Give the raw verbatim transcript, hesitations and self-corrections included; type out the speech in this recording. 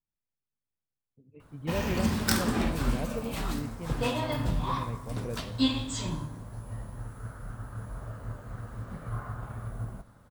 siquiera te dan como la oportunidad, ¿no? Y hay gente que se, se ponen en contra de todo. 일 층